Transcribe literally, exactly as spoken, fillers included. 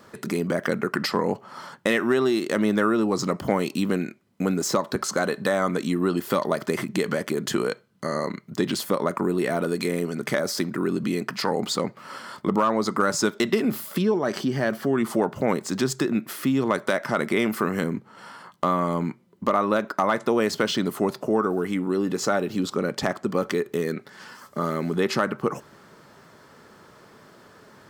get the game back under control. And it really, I mean, there really wasn't a point, even when the Celtics got it down, that you really felt like they could get back into it. Um, they just felt like really out of the game, and the Cavs seemed to really be in control. So LeBron was aggressive. It didn't feel like he had forty-four points. It just didn't feel like that kind of game from him. Um, but I like I like the way, especially in the fourth quarter, where he really decided he was going to attack the bucket. And um, when they tried to put